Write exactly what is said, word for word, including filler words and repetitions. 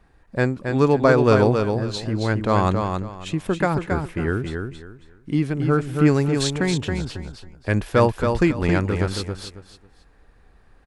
And, and little by little, little as he went on, on, she forgot her fears, fears even, even her feeling of strangeness, and fell completely under the spell.